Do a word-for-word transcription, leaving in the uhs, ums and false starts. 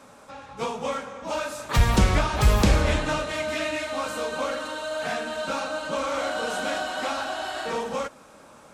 The Word was God. In the beginning was the Word, and the Word was with God. The Word